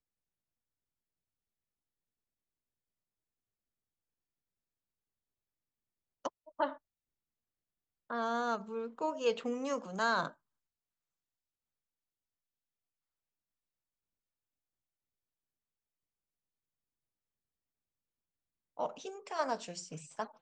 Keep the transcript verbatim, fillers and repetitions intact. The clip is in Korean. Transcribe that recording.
아, 물고기의 종류구나. 어, 힌트 하나 줄 수 있어?